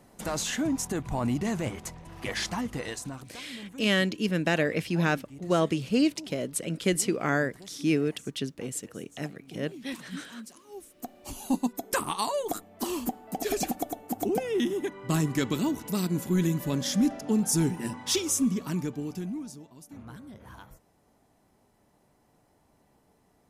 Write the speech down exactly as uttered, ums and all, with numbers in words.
Das schönste Pony der Welt. Gestalte es nach And even better, if you have well-behaved kids and kids who are cute, which is basically every kid. Da auch! Ui! Beim Gebrauchtwagenfrühling von Schmidt und Söhne schießen die Angebote nur so aus dem Mangelhaft.